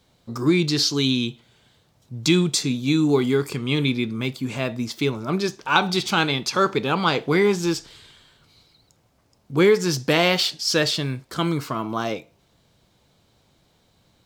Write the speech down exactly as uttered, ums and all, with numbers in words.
egregiously do to you or your community to make you have these feelings? I'm just I'm just trying to interpret it. I'm like, where is this where's this bash session coming from? Like,